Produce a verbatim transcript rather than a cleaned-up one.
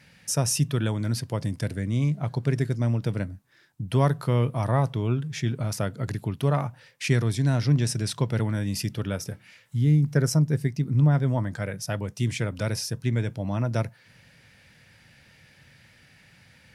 Sa siturile unde nu se poate interveni acoperite cât mai multă vreme. Doar că aratul și asta, agricultura și eroziunea ajunge să descopere unele din siturile astea. E interesant, efectiv, nu mai avem oameni care să aibă timp și răbdare să se plimbe de pomană, dar